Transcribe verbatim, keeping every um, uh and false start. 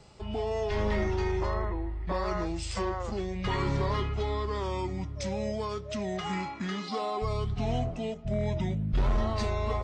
Mas não sofro mais agora. O tu, a tu, me pisa lá do corpo do pai.